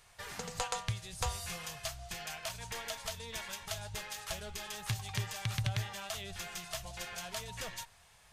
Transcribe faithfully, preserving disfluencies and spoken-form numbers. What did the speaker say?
Pero que le enseñe que ya no sabe nada de eso. Si me pongo travieso